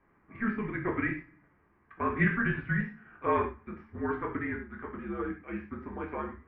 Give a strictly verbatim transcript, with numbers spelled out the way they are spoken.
Here's some of the companies. Um, Adafruit Industries, uh, that's Moore's company and the company that I, I spent some of my time